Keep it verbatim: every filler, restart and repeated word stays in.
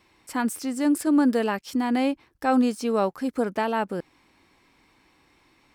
सानस्त्रिजों सोमोन्दो लाखिनानै गावनि जिउआव खैफोर दालाबो